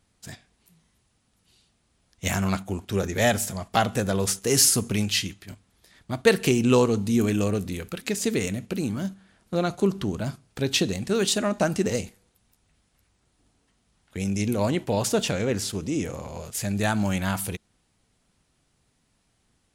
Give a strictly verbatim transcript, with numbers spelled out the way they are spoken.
Sì. E hanno una cultura diversa, ma parte dallo stesso principio. Ma perché il loro Dio è il loro Dio? Perché si viene prima da una cultura precedente dove c'erano tanti dei. Quindi ogni posto aveva il suo Dio. Se andiamo in Africa,